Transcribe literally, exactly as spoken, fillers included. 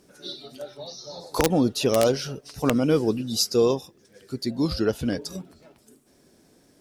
Cordon de tirage, prends la manœuvre du Distor, côté gauche de la fenêtre.